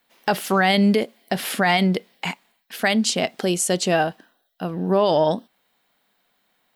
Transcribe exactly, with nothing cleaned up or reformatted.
a friend, a friend, friendship plays such a, a role